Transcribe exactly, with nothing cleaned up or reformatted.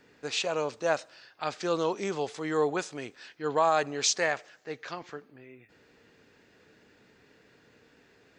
the shadow of death, I feel no evil, for you are with me. Your rod and your staff, they comfort me.